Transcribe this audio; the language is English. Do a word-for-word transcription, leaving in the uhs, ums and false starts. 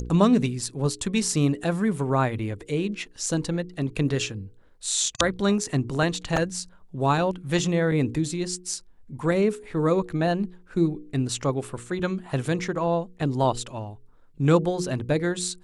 Among these was to be seen every variety of age, sentiment, and condition, striplings and blanched heads, wild, visionary enthusiasts, grave, heroic men who, in the struggle for freedom, had ventured all and lost all, nobles and beggars,